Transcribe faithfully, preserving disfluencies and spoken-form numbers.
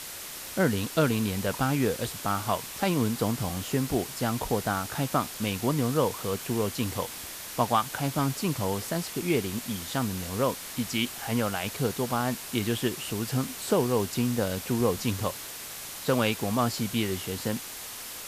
二零二零年的八月二十八号，蔡英文总统宣布将扩大开放美国牛肉和猪肉进口，包括开放进口三十个月龄以上的牛肉，以及含有莱克多巴胺，也就是俗称瘦肉精的猪肉进口。身为国贸系毕业的学生，